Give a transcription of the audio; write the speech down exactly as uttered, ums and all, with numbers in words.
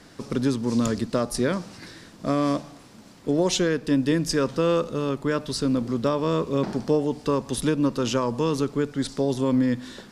Предизборна агитация. Лоша е тенденцията, която се наблюдава по повод последната жалба, за което използваме